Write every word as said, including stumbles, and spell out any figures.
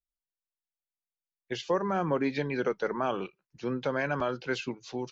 Es forma amb origen hidrotermal, juntament amb altres sulfurs.